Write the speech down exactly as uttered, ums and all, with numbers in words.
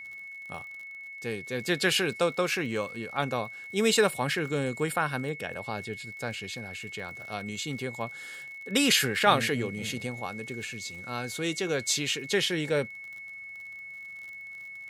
啊。对，这这这是都都是有有按照，因为现在皇室跟规范还没改的话，就是暂时现在是这样的啊。女性天皇，历史上是有女性天皇的这个事情啊，所以这个其实这是一个